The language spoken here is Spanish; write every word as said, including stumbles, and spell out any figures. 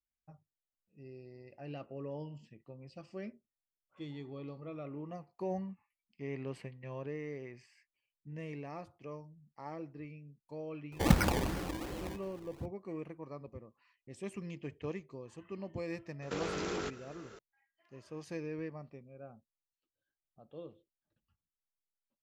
eh, el Apolo once. Con esa fue que llegó el hombre a la luna con eh, los señores Neil Armstrong, Aldrin, Collins. Eso es lo, lo poco que voy recordando, pero eso es un hito histórico. Eso tú no puedes tenerlo así y olvidarlo. Eso se debe mantener a, a todos.